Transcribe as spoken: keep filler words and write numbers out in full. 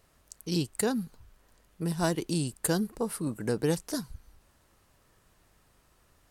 Ikøn. Vi har ikøn på fuglebrettet.